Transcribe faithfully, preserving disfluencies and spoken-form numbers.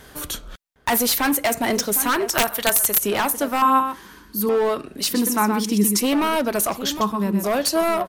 Also ich fand es erstmal interessant, dafür, dass es jetzt die erste war. So, ich finde, es war ein wichtiges Thema, über das auch gesprochen werden sollte.